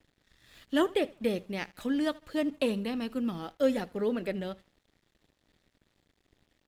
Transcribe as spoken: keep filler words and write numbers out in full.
แล้วเด็กๆเนี่ยเขาเลือกเพื่อนเองได้ไหมคุณหมอเอออยากรู้เหมือนกันเนอะ